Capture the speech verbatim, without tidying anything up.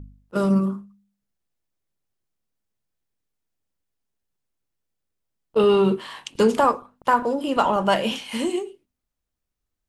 Ừ. Ừ, đúng, tao tao cũng hy vọng là vậy.